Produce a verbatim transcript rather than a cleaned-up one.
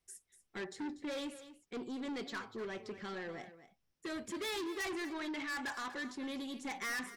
our toothpaste, and even the chalk we like to color with. So today you guys are going to have the opportunity to ask